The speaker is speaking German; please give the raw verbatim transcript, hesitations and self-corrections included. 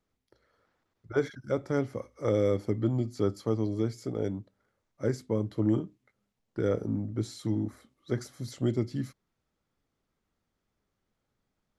Welcher Erdteil ver äh, verbindet seit zweitausendsechzehn einen Eisbahntunnel, der in bis zu f sechsundfünfzig Meter Tiefe